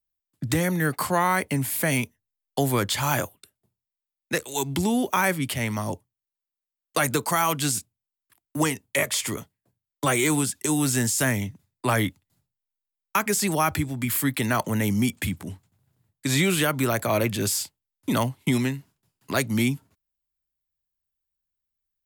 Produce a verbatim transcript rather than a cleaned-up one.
damn near cry and faint over a child. When Blue Ivy came out, like the crowd just went extra. Like it was, it was insane. Like I can see why people be freaking out when they meet people. Because usually I'd be like, oh, they just, you know, human, like me.